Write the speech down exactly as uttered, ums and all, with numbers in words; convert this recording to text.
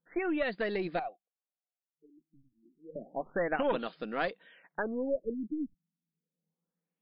Few years they leave out. Yeah, I'll say that for nothing, right? And you, and you do.